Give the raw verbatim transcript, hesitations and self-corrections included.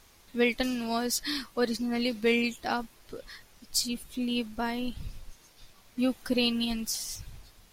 Wilton was originally built up chiefly by Ukrainians.